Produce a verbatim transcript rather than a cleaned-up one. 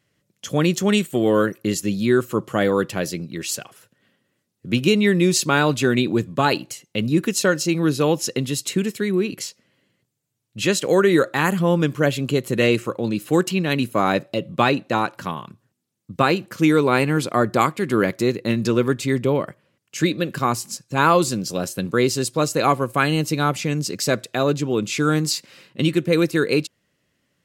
twenty twenty-four is the year for prioritizing yourself. Begin your new smile journey with Byte, and you could start seeing results in just two to three weeks. Just order your at-home impression kit today for only fourteen ninety-five at byte dot com. Byte clear aligners are doctor-directed and delivered to your door. Treatment costs thousands less than braces, plus they offer financing options, accept eligible insurance, and you could pay with your H...